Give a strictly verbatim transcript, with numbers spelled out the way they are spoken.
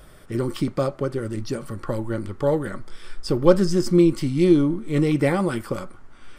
They don't keep up with it, or they jump from program to program. So what does this mean to you in a downline club?